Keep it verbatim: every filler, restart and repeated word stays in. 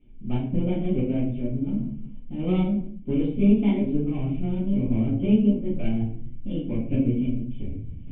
বাধ্যবাধকতা জন্য এবং পরিস্থিতির জন্য অসহনীয় হওয়াতেই কিন্তু তারা এই পথটা বেছে নিচ্ছে।